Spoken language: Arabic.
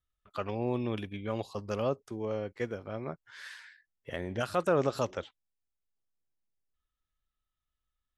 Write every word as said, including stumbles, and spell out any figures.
قانون واللي بيبيع مخدرات وكده، فاهمة؟ يعني ده خطر وده خطر.